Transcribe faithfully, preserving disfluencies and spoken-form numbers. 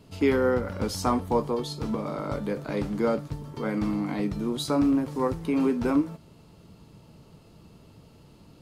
Here are some photos about, that I got when I do some networking with them.